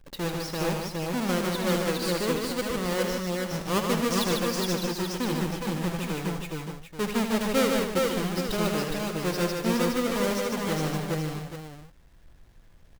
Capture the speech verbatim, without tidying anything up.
To himself, the man spoke of straight to the palace and offered his services as his king in the country. For he had heard that the king's daughter was as beautiful as the dawn.